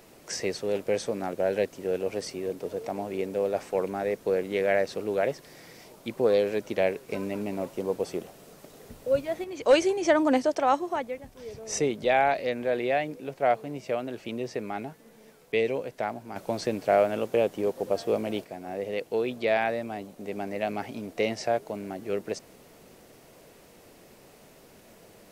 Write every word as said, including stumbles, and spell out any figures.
Acceso del personal para el retiro de los residuos, entonces estamos viendo la forma de poder llegar a esos lugares y poder retirar en el menor tiempo posible. ¿Hoy, ya se, inici- ¿Hoy se iniciaron con estos trabajos o ayer ya estuvieron? Sí, ya en realidad los trabajos iniciaron el fin de semana, pero estábamos más concentrados en el operativo Copa Sudamericana. Desde hoy ya de, ma- de manera más intensa, con mayor presencia.